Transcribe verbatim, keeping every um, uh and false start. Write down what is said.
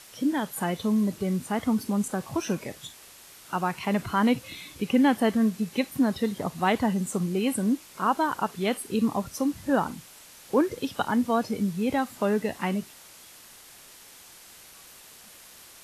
Kinderzeitung mit dem Zeitungsmonster Kruschel gibt. Aber keine Panik, die Kinderzeitung, die gibt's natürlich auch weiterhin zum Lesen, aber ab jetzt eben auch zum Hören. Und ich beantworte in jeder Folge eine